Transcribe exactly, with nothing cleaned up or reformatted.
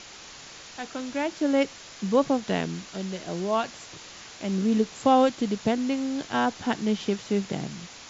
I congratulate both of them on the awards and we look forward to deepening our partnerships with them.